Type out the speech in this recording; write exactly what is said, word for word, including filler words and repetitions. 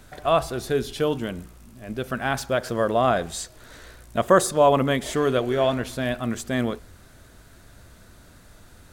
us as his children and different aspects of our lives. Now, first of all, I want to make sure that we all understand understand what